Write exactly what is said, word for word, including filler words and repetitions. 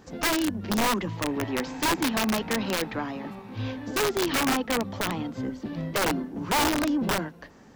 Stay beautiful with your Susie Homemaker hairdryer. Susie Homemaker appliances. They really work.